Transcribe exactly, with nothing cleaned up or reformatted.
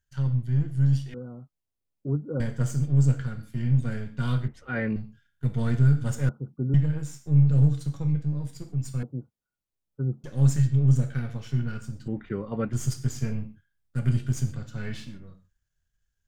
haben will, würde ich eher äh, das in Osaka empfehlen, weil da gibt es ein Gebäude, was erstens billiger ist, um da hochzukommen mit dem Aufzug, und zweitens finde ich die Aussicht in Osaka einfach schöner als in Tokio. Aber das ist ein bisschen, da bin ich ein bisschen parteiisch über.